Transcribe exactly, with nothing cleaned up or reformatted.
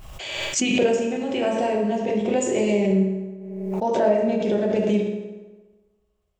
Sí, pero sí me motivaste a ver unas películas. Eh, otra vez me quiero repetir.